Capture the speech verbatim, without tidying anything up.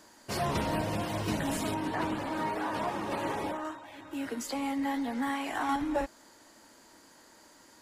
You can stand under my umbrella.